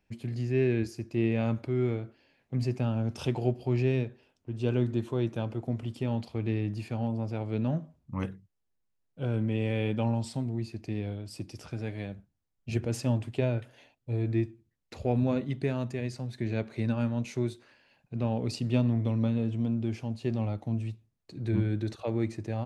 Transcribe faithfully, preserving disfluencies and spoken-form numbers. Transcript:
Je te le disais, c'était un peu, heu, comme c'était un très gros projet, le dialogue des fois était un peu compliqué entre les différents intervenants. Ouais. Heu, mais dans l'ensemble, oui, c'était, heu, c'était très agréable. J'ai passé en tout cas, heu, des trois mois hyper intéressants parce que j'ai appris énormément de choses dans aussi bien donc dans le management de chantier, dans la conduite Mmh. de de travaux et cetera